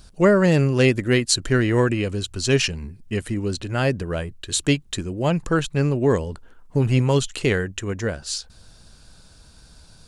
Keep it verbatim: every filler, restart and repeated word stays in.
Wherein lay the great superiority of his position if he was denied the right to speak to the one person in the world whom he most cared to address?